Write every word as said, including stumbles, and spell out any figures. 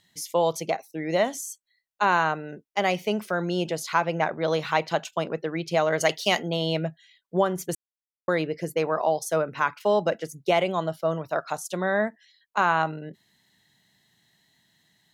useful to get through this. Um, and I think for me, just having that really high touch point with the retailers, I can't name one specific story because they were all so impactful, but just getting on the phone with our customer, um,